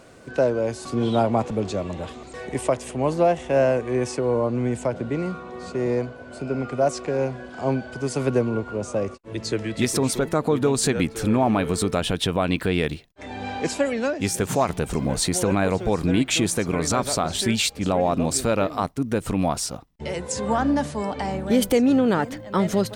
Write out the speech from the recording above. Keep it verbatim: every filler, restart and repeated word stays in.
Wij zijn naar Mata Belgium. Eu foarte frumos doar, este o anumire foarte bine și suntem încântați că am putut să vedem lucrul ăsta aici. Este un spectacol deosebit, nu am mai văzut așa ceva nicăieri. Este foarte frumos, este un aeroport mic și este grozav să asiști la o atmosferă atât de frumoasă. Este minunat, am fost